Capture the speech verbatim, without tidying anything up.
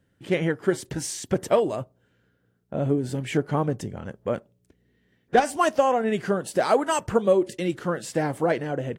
You can't hear Chris Spatola, uh, who is, I'm sure, commenting on it. But that's my thought on any current staff. I would not promote any current staff right now to head